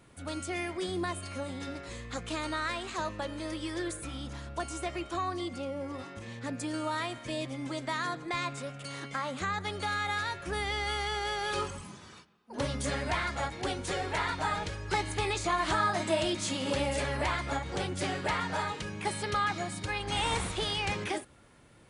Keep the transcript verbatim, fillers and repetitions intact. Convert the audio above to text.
Winter we must clean. How can I help? I'm new, you see. What does every pony do? How do I fit in without magic? I haven't got a clue. Winter wrap up, winter wrap up. Let's finish our holiday cheer. Winter wrap up, winter wrap up. 'Cause tomorrow spring is here. 'Cause